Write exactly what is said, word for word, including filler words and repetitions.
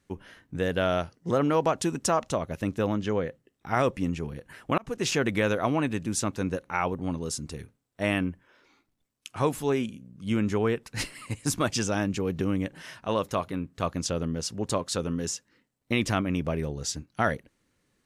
that uh, let them know about To the Top Talk. I think they'll enjoy it. I hope you enjoy it. When I put this show together, I wanted to do something that I would want to listen to. And hopefully you enjoy it as much as I enjoy doing it. I love talking talking Southern Miss. We'll talk Southern Miss anytime anybody will listen. All right.